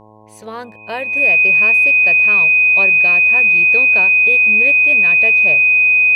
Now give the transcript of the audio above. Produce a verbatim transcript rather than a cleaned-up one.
स्वांग अर्ध ऐतिहासिक कथाओं और गाथा गीतों का एक नृत्य नाटक है।